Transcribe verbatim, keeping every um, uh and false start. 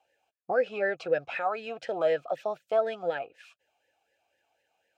We're here to empower you to live a fulfilling life.